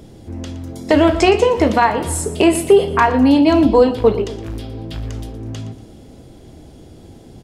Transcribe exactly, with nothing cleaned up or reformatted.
The rotating device is the aluminium bull pulley.